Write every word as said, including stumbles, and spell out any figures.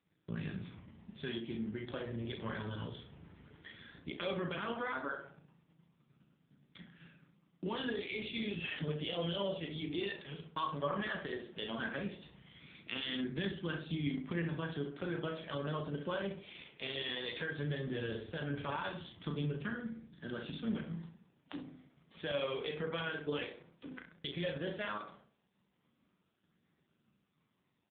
glands, so you can replace them and get more elementals. The over-battle driver. One of the issues with the elementals that you get off of our map is they don't have haste, and this lets you put in a bunch of put a bunch of elementals into play, and it turns them into seven fives till the end of the turn, and lets you swing with them. So it provides, like, if you have this out,